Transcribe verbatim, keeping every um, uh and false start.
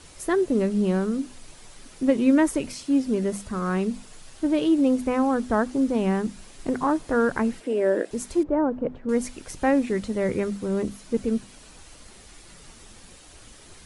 something of him. But you must excuse me this time, for the evenings now are dark and damp, and Arthur, I fear, is too delicate to risk exposure to their influence with him